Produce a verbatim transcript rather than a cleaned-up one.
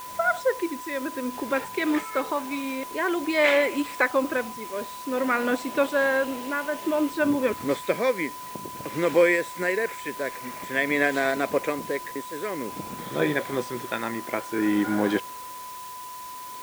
Zawsze kibicujemy tym Kubackiemu, Stochowi. Ja lubię ich taką prawdziwość, normalność i to, że nawet mądrze mówią. No Stochowi, no bo jest najlepszy, tak przynajmniej na, na, na początek sezonu. No i na pewno są tytanami pracy i młodzież.